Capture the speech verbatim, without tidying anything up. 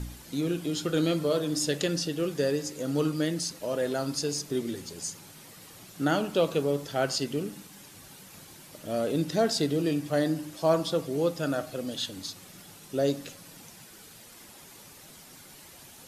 You, will, you should remember in second schedule there is emoluments or allowances privileges. Now we'll talk about third schedule. Uh, in third schedule you'll find forms of oath and affirmations like